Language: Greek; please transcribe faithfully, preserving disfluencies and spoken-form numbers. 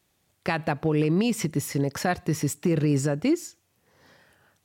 καταπολεμήσει τη συνεξάρτηση στη ρίζα της,